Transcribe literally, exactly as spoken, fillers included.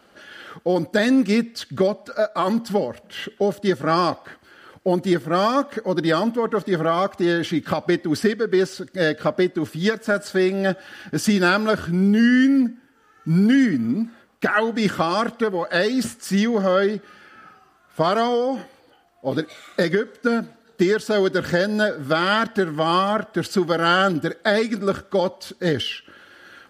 Und dann gibt Gott eine Antwort auf die Frage. Und die Frage, oder die Antwort auf die Frage, die ist in Kapitel sieben bis äh, Kapitel vierzehn zu finden. Es sind nämlich neun, neun gelbe Karten, die ein Ziel haben. Pharao oder Ägypten, ihr sollt erkennen, wer der wahr, der Souverän, der eigentlich Gott ist.